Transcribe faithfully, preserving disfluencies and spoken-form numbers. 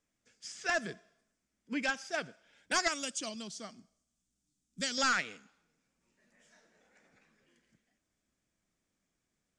Seven. We got seven. Now I got to let y'all know something. They're lying.